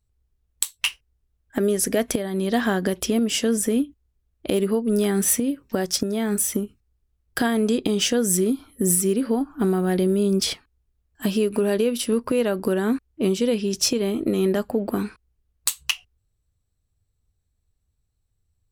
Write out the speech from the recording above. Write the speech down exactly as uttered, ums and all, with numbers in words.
Amaizi gateeranire ahagati y'emishozi eriho obunyaatsi bwa kinyaatsi kandi enshozi ziriho amabaare mingi. Ahaiguru hariyo ebicu birikwiragura, enjura ehikire neyenda kugwa.